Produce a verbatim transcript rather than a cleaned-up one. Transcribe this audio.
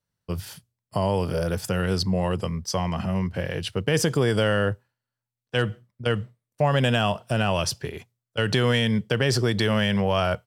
of all of it if there is more than it's on the homepage. But basically, they're they're they're forming an L, an L S P. They're doing they're basically doing what